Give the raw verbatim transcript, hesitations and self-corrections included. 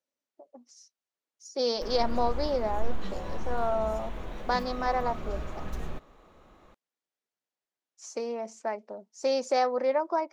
Sí, y es movida, ¿viste? Eso va a animar a la fiesta. Sí, exacto. Si se aburrieron con el